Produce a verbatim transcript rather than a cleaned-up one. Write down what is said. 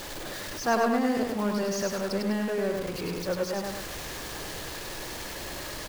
زبان مورد استفاده من رو یاد بگیرید تا بتونم